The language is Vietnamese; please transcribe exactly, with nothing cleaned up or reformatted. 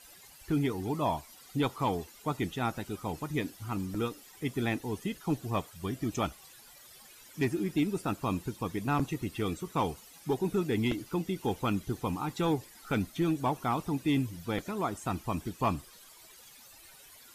Thương hiệu gỗ đỏ nhập khẩu qua kiểm tra tại cửa khẩu phát hiện hàm lượng ethylene oxide không phù hợp với tiêu chuẩn. Để giữ uy tín của sản phẩm thực phẩm Việt Nam trên thị trường xuất khẩu, Bộ Công Thương đề nghị Công ty Cổ phần Thực phẩm Á Châu khẩn trương báo cáo thông tin về các loại sản phẩm thực phẩm